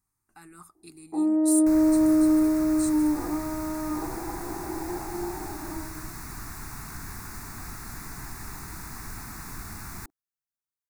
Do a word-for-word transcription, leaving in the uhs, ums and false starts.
Alors, et les lignes sont identifiées